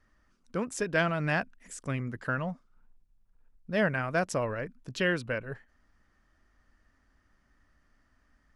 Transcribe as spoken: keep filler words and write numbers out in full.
"Don't sit down on that," exclaimed the colonel. "There now, that's all right. The chair's better."